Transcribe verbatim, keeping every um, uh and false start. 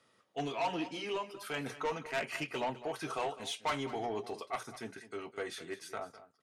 Onder andere Ierland, het Verenigd Koninkrijk, Griekenland, Portugal en Spanje behoren tot de achtentwintig Europese lidstaten.